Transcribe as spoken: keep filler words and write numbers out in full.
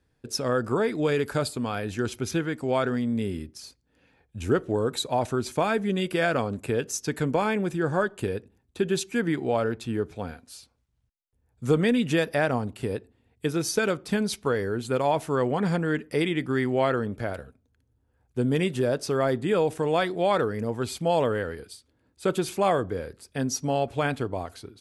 are a great way to customize your specific watering needs. DripWorks offers five unique add-on kits to combine with your Heart Kit to distribute water to your plants. The Mini-Jet add-on kit is a set of ten sprayers that offer a one hundred eighty degree watering pattern. The Mini-Jets are ideal for light watering over smaller areas, such as flower beds and small planter boxes.